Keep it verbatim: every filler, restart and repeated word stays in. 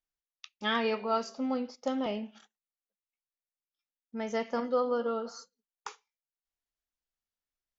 Ah, eu gosto muito também, mas é tão doloroso.